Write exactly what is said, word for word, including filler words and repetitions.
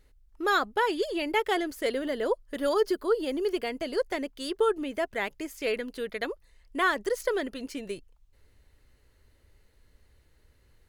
మా అబ్బాయి ఎండాకాలం సెలవులలో రోజుకు ఎనిమిది గంటలు తన కీబోర్డ్ మీద ప్రాక్టీస్ చేయడం చూడటం నా అదృష్టమనిపించింది.